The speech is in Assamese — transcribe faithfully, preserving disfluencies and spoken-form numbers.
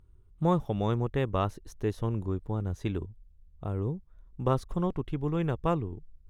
মই সময়মতে বাছ ষ্টেচন গৈ পোৱা নাছিলো আৰু বাছখনত উঠিবলৈ নাপালোঁ।